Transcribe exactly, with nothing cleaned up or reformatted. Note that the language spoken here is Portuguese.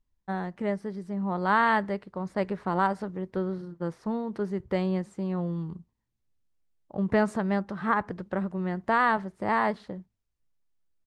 Uma criança desenrolada que consegue falar sobre todos os assuntos e tem assim um, um pensamento rápido para argumentar, você acha?